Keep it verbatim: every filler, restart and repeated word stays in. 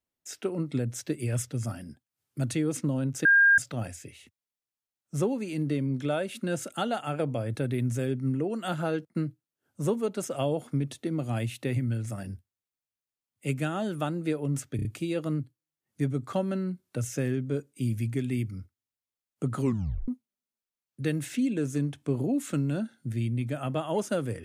und letzte Erste sein. Matthäus neunzehn, Vers dreißig. So wie in dem Gleichnis alle Arbeiter denselben Lohn erhalten, so wird es auch mit dem Reich der Himmel sein. Egal wann wir uns bekehren, wir bekommen dasselbe ewige Leben. Begründung: Denn viele sind Berufene, wenige aber auserwählt.